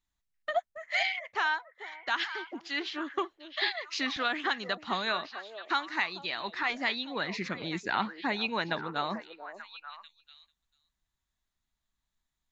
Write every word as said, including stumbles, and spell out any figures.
他答案之书是说让你的朋友慷慨一点。我看一下英文是什么意思啊？看英文能不能